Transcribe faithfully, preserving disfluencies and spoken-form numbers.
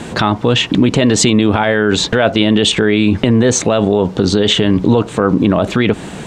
accomplish. We tend to see new hires throughout the industry in this level of position look for, you know, a three to